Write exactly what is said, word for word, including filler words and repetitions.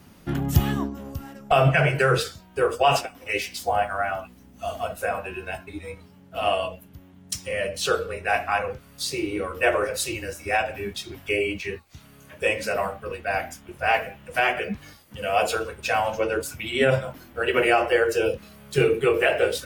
Um, I mean, there's there's lots of allegations flying around uh, unfounded in that meeting, um, and certainly that I don't see or never have seen as the avenue to engage in things that aren't really backed with fact. In fact, and you know, I'd certainly challenge whether it's the media or anybody out there to to go vet those things.